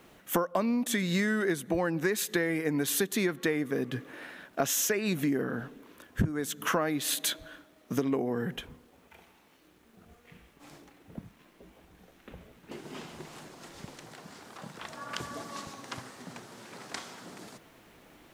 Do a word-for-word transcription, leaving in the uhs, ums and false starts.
For unto you is born this day in the city of David a Savior, who is Christ the Lord.